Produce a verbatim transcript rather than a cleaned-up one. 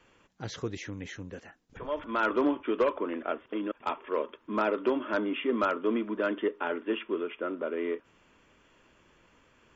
از خودشون نشون دادن. شما مردم رو جدا کنین از این افراد. مردم همیشه مردمی بودن که ارزش گذاشتن برای